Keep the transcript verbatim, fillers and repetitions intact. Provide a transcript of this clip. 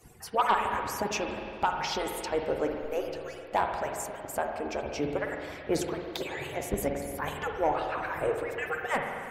That's why I'm such a rambunctious type of like natally. That placement, Sun conjunct Jupiter, is gregarious, is excitable hive. We've never met